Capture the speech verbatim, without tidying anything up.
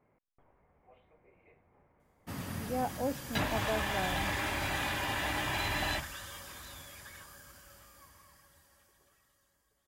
Я очень обожаю.